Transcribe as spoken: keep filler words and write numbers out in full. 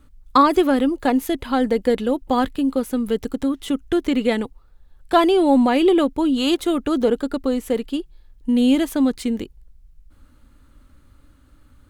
ఆదివారం concert hall దగ్గర్లో parking కోసం వెతుకుతూ చుట్టూ తిరిగాను, కానీ ఓ మైలు లోపు ఏ చోటూ దొరకకపోయేసరికి నీరసమొచ్చింది.